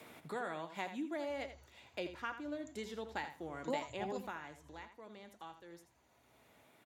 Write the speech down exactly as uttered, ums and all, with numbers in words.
Girl, have you read? A popular digital platform that amplifies Black romance authors